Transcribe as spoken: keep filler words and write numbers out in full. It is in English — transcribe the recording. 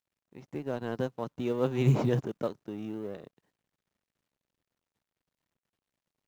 we still got another forty over minutes just to talk to you eh